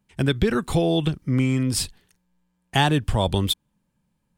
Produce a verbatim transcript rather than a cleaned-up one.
And the bitter cold means added problems.